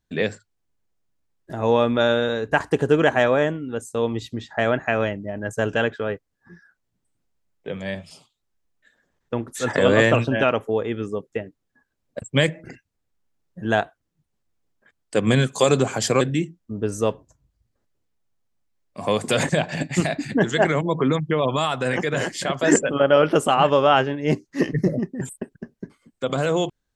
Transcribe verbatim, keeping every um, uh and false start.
الاخر. هو ما تحت كاتيجوري حيوان، بس هو مش مش حيوان حيوان يعني، أنا سهلتها لك شويه. تمام. انت ممكن مش تسال سؤال اكتر حيوان. عشان تعرف هو ايه بالظبط يعني. اسماك. لا. طب من القارد والحشرات دي؟ بالظبط. هو طب الفكره ان هم كلهم شبه بعض، انا كده مش عارف اسال. ما انا قلت صعبه بقى عشان ايه. طب هل هو